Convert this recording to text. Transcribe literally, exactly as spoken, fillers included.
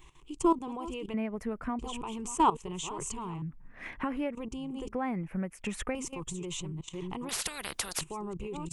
He told them what he had been able to accomplish by himself in a short time, how he had redeemed the glen from its disgraceful condition and restored it to its former beauty.